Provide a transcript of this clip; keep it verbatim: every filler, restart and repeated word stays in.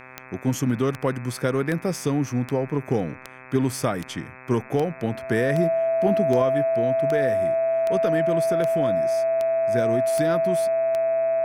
O consumidor pode buscar orientação junto ao Procon, pelo site procon ponto p r ponto gov ponto b r ou também pelos telefones zero oitocentos,